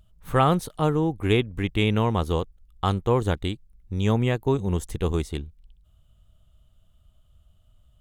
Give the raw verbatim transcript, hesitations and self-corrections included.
France আৰু great ব্ৰিটেইনৰ মাজত আন্তৰ্জাতিক নিয়মীয়াকৈ অনুষ্ঠিত হৈছিল।